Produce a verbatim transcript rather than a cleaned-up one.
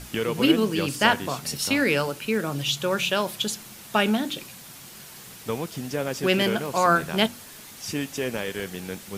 We believe that box of cereal appeared on the store shelf just by magic. Women are net